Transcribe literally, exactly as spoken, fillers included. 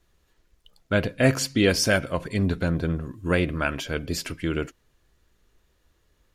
Let "X" be a set of independent Rademacher distributed.